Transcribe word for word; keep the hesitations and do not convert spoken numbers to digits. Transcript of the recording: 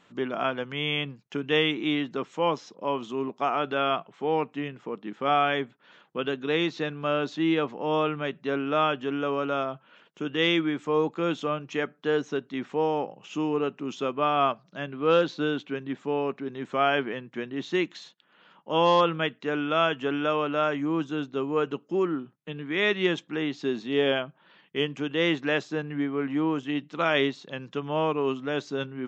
Rabbil Alameen. Today is the fourth of Zulqa'dah, fourteen forty-five. With the grace and mercy of Almighty Allah Jalla wala, today we focus on chapter thirty-four, Surah Sabah, and verses twenty-four, twenty-five and twenty-six. Almighty Allah Jalla wala uses the word Qul in various places here. In today's lesson we will use it thrice, and tomorrow's lesson we